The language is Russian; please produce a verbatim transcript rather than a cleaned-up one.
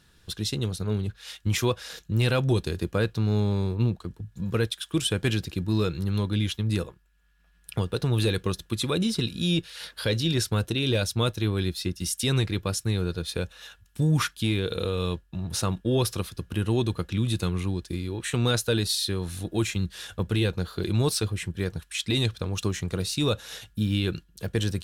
В воскресенье в основном у них ничего не работает, и поэтому, ну, как бы брать экскурсию, опять же таки, было немного лишним делом. Вот, поэтому взяли просто путеводитель и ходили, смотрели, осматривали все эти стены крепостные, вот это все пушки, э, сам остров, эту природу, как люди там живут. И, в общем, мы остались в очень приятных эмоциях, очень приятных впечатлениях, потому что очень красиво. И, опять же таки,